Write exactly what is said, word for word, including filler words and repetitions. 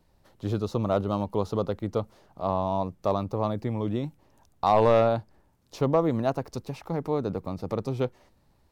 Čiže to som rád, že mám okolo seba takýto uh, talentovaný tým ľudí. Ale čo baví mňa, tak to ťažko aj povedať dokonca, pretože